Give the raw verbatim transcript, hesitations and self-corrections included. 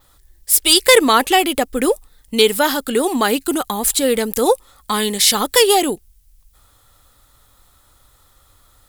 Speaker మాట్లాడేటప్పుడు నిర్వాహకులు మైకును of చేయడంతో ఆయన షాకయ్యారు.